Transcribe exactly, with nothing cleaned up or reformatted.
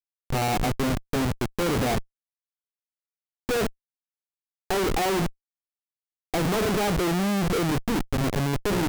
uh, against the quarterback. So, I, I, as much as I believe in the team, and we certainly